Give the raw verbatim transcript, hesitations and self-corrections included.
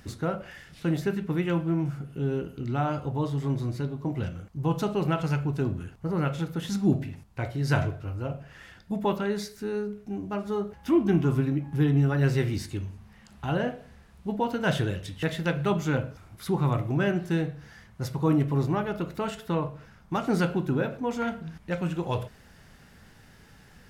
To niestety powiedziałbym y, dla obozu rządzącego komplement. Bo co to oznacza zakłute łby? No to znaczy, że ktoś jest głupi. Taki jest zarzut, prawda? Głupota jest y, bardzo trudnym do wyeliminowania zjawiskiem, ale głupotę da się leczyć. Jak się tak dobrze wsłucha w argumenty, na spokojnie porozmawia, to ktoś, kto ma ten zakłuty łeb, może jakoś go odkryć.